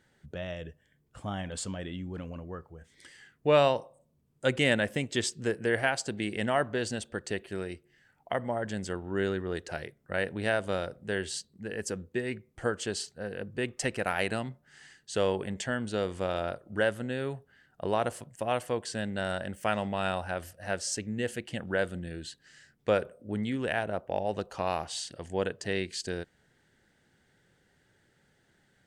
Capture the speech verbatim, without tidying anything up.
bad client or somebody that you wouldn't want to work with? Well, again, I think just that there has to be, in our business particularly, our margins are really, really tight, right? We have a, there's, it's a big purchase, a big ticket item. So in terms of uh, revenue, a lot of a lot of folks in uh, in Final Mile have have significant revenues, but when you add up all the costs of what it takes to